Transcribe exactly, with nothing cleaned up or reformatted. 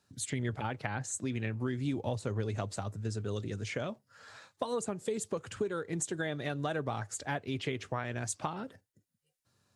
stream your podcasts, leaving a review also really helps out the visibility of the show. Follow us on Facebook, Twitter, Instagram, and Letterboxd at H H Y N S Pod.